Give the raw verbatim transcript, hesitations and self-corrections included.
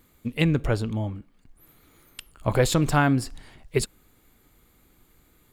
in the present moment. Okay, sometimes it's